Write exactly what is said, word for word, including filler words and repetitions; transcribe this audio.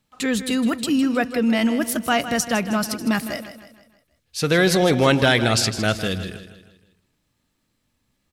doctors do? What do you recommend? What's the best diagnostic method? So there is only one diagnostic method